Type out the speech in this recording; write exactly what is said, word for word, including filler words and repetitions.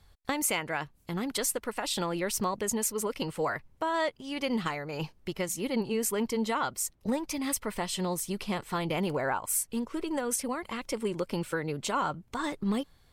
I'm Sandra, and I'm just the professional your small business was looking for. But you didn't hire me because you didn't use LinkedIn Jobs. LinkedIn has professionals you can't find anywhere else, including those who aren't actively looking for a new job, but might